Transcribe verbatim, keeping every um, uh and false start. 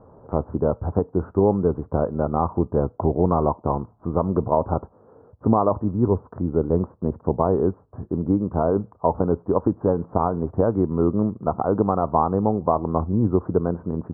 Fast wie der perfekte Sturm, der sich da in der Nachhut der Corona-Lockdowns zusammengebraut hat. Zumal auch die Viruskrise längst nicht vorbei ist. Im Gegenteil, auch wenn es die offiziellen Zahlen nicht hergeben mögen, nach allgemeiner Wahrnehmung waren noch nie so viele Menschen infiziert